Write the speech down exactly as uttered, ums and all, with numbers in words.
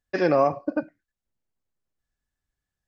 Chết rồi nó.